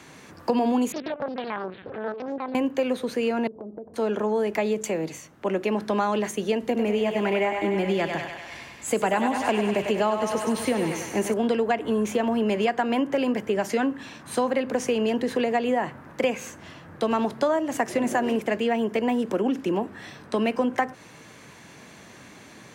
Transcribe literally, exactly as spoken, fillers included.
Como municipio condenamos rotundamente lo sucedido en el contexto del robo de calle Chéveres, por lo que hemos tomado las siguientes medidas de manera inmediata. Separamos a los investigados de sus funciones. En segundo lugar, iniciamos inmediatamente la investigación sobre el procedimiento y su legalidad. Tres, tomamos todas las acciones administrativas internas y, por último, tomé contacto